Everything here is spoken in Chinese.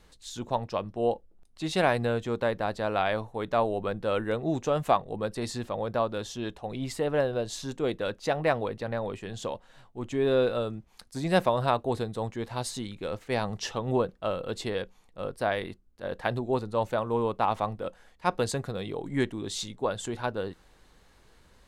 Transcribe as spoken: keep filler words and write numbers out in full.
实况转播。接下来呢，就带大家来回到我们的人物专访。我们这次访问到的是统一 seven eleven 狮队的江亮伟，江亮伟选手。我觉得，嗯，子敬在访问他的过程中，觉得他是一个非常沉稳，呃，而且呃，在呃谈吐过程中非常落落大方的。他本身可能有阅读的习惯，所以他的